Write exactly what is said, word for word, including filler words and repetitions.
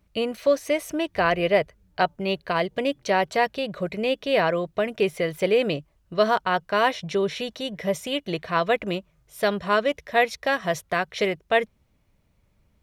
इंफ़ोसिस में कार्यरत, अपने काल्पनिक चाचा के घुटने के आरोपण के सिलसिले में, वह आकाश जोशी की घसीट लिखावट में, संभावित खर्च का हस्ताक्षरित पर्